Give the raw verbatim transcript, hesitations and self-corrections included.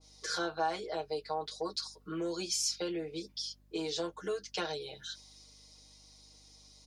travaille avec entre autres Maurice Fellevic et Jean-Claude Carrière.